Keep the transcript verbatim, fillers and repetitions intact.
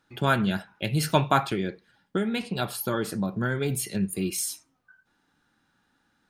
Tuanya and his compatriot were making up stories about mermaids and fays.